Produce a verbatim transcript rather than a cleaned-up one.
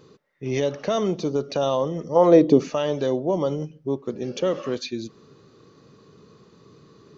He had come to the town only to find a woman who could interpret his